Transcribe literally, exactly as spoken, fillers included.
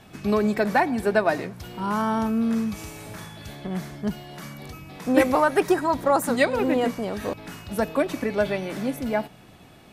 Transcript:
Но никогда не задавали? А, не было таких вопросов. Не было? Нет, не было. Закончи предложение. Если я